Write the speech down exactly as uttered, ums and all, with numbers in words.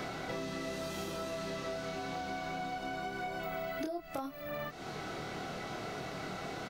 どうパ？